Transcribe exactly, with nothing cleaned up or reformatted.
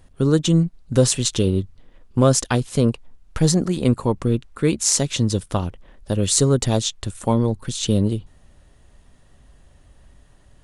Religion, thus restated, must, I think, presently incorporate great sections of thought that are still attached to formal Christianity.